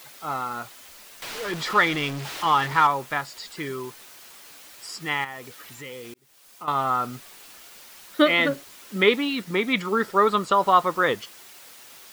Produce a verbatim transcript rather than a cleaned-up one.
uh, training on how best to snag Zaid. Um, and maybe maybe Drew throws himself off a bridge.